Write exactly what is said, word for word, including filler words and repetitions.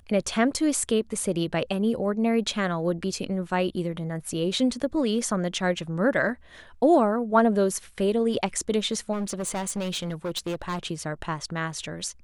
An attempt to escape the city by any ordinary channel would be to invite either denunciation to the police on the charge of murder, or one of those fatally expeditious forms of assassination of which the Apaches are past masters.